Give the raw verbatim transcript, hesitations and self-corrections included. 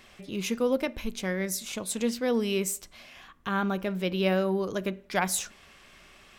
You should go look at pictures. She also just released um, like a video, like a dress